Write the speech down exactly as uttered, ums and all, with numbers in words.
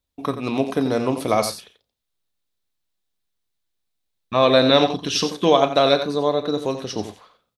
ممكن ممكن النوم في العسل. اه، لان انا ما كنتش شفته وعدى عليا كذا مره كده، فقلت اشوفه.